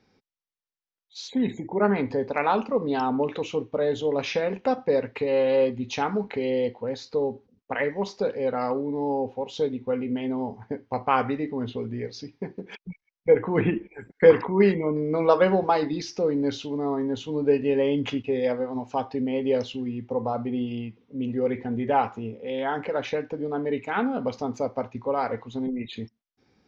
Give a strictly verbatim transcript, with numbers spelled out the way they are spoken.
Sì, sicuramente. Tra l'altro mi ha molto sorpreso la scelta perché diciamo che questo Prevost era uno forse di quelli meno papabili, come suol dirsi. Per cui, per cui non, non l'avevo mai visto in nessuno, in nessuno degli elenchi che avevano fatto i media sui probabili migliori candidati. E anche la scelta di un americano è abbastanza particolare. Cosa ne dici?